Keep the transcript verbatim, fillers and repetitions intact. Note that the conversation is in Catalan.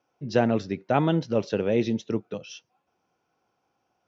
mitjançant els dictàmens dels serveis instructors.